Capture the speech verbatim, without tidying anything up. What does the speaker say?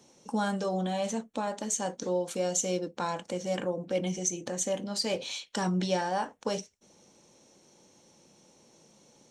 Cuando una de esas patas se atrofia, se parte, se rompe, necesita ser, no sé, cambiada, pues